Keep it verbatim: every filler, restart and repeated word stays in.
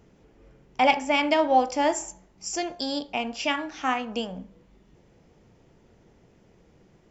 Alexander Wolters, Sun Yee and Chiang Hai Ding.